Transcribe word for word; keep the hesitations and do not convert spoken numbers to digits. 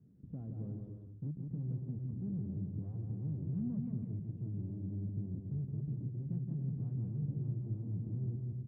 Sideways, we can tell if these criminals drive away. I'm not sure if it's a rule.